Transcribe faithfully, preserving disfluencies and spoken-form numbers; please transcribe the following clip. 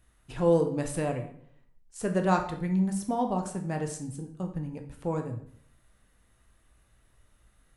Behold, Messere, said the doctor, bringing a small box of medicines and opening it before them.